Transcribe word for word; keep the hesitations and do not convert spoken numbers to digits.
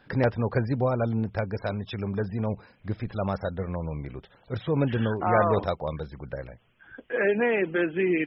ምክንያት ነው። ከዚህ በኋላ ልንታገስ አንችልም፣ ለዚህ ነው ግፊት ለማሳደር ነው ነው የሚሉት። እርስዎ ምንድነው ያለው አቋም በዚህ ጉዳይ ላይ? እኔ በዚህ